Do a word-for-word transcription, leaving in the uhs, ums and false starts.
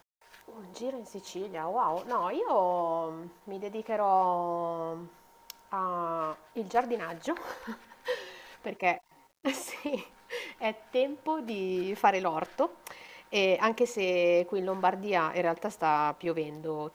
Un giro in Sicilia, wow. No, io mi dedicherò al giardinaggio perché sì, è tempo di fare l'orto e anche se qui in Lombardia in realtà sta piovendo